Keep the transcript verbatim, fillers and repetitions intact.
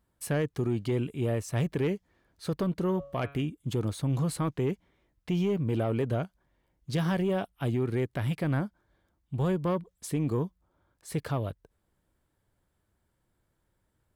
ᱥᱟᱭ ᱛᱩᱨᱩᱭᱜᱮᱞ ᱮᱭᱟᱭ ᱥᱟᱹᱦᱤᱛ ᱨᱮ ᱥᱚᱛᱚᱱᱛᱨᱚ ᱯᱟᱨᱴᱤ ᱡᱚᱱᱚᱥᱚᱝᱜᱷᱚ ᱥᱟᱣᱛᱮ ᱛᱤᱭ ᱢᱤᱞᱟᱹᱣ ᱞᱮᱫᱟ, ᱡᱟᱦᱟᱸ ᱨᱮᱭᱟᱜ ᱟᱹᱭᱩᱨ ᱨᱮ ᱛᱟᱦᱮᱸ ᱠᱟᱱᱟ ᱵᱷᱳᱭᱵᱚᱵᱽ ᱥᱤᱝᱦᱚ ᱥᱮᱠᱷᱟᱣᱟᱛ ᱾